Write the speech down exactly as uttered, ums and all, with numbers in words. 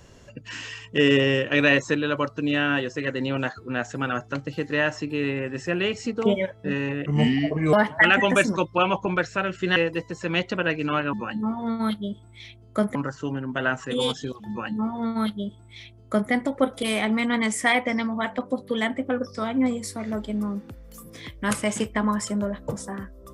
eh, agradecerle la oportunidad. Yo sé que ha tenido una, una semana bastante ajetreada, así que desearle éxito. Sí. Eh, y ojalá convers podamos conversar al final de, de este semestre para que no haga un año. Muy un resumen, un balance de cómo ha sido un año. Muy contentos porque al menos en el S A E tenemos hartos postulantes para el otro año y eso es lo que nos, nos hace decir que estamos haciendo las cosas